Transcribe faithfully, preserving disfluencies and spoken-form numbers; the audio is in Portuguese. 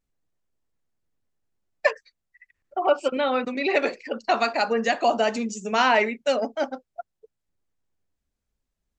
Nossa, não, eu não me lembro que eu tava acabando de acordar de um desmaio, então.